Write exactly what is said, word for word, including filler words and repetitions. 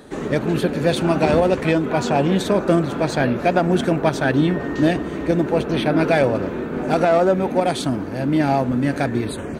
É como se eu tivesse uma gaiola criando passarinhos e soltando os passarinhos. Cada música é um passarinho, né, que eu não posso deixar na gaiola. A gaiola é o meu coração, é a minha alma, a minha cabeça.